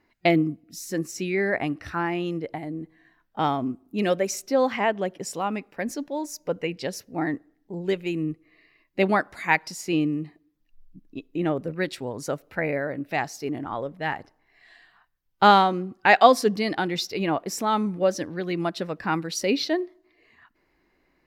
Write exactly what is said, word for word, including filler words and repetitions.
and sincere and kind, and um, you know, they still had like Islamic principles, but they just weren't living, they weren't practicing, you know, the rituals of prayer and fasting and all of that. Um, I also didn't understand, you know, Islam wasn't really much of a conversation.